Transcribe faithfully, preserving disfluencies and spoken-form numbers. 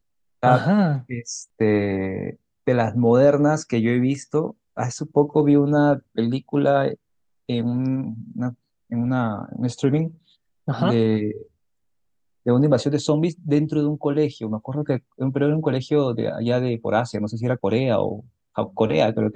Ajá. Este, de las modernas que yo he visto, hace poco vi una película en un- una, en una, en un streaming Ajá. de, de una invasión de zombies dentro de un colegio. Me acuerdo que pero era un colegio de allá de por Asia, no sé si era Corea o Ja- Corea, creo